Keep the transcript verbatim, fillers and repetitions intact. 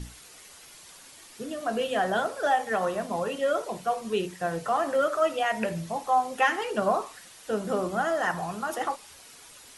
Nhưng mà bây giờ lớn lên rồi á, mỗi đứa một công việc rồi, có đứa có gia đình, có con cái nữa, thường thường á là bọn nó sẽ không